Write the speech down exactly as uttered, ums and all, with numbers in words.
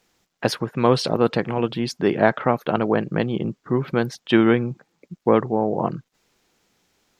As with most other technologies, the aircraft underwent many improvements during World War One.